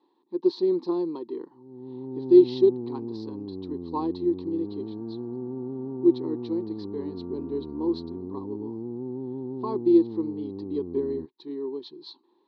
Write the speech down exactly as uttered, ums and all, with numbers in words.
At the same time, my dear, if they should condescend to reply to your communications, which our joint experience renders most improbable, far be it from me to be a barrier to your wishes.